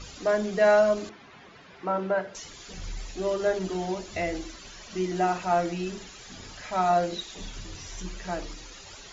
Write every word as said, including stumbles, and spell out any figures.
Mandar Mamat, Roland Goh and Bilahari Kausikan.